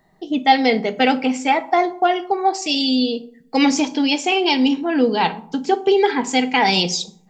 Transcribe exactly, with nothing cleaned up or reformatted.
digitalmente, pero que sea tal cual como si, como si estuviesen en el mismo lugar. ¿Tú qué opinas acerca de eso?